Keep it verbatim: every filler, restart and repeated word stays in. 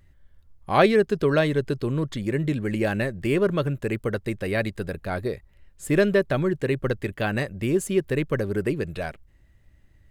ஆயிரத்து தொள்ளாயிரத்து தொண்ணூற்று இரண்டில் வெளியான தேவர் மகன் திரைப்படத்தை தயாரித்ததற்காக சிறந்த தமிழ் திரைப்படத்திற்கான தேசிய திரைப்பட விருதை வென்றார்.